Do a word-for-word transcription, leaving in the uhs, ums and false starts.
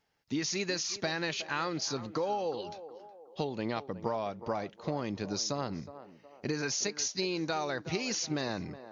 Do you see this Spanish ounce of gold?" holding up a broad, bright coin to the sun. "It is a sixteen dollar piece, men.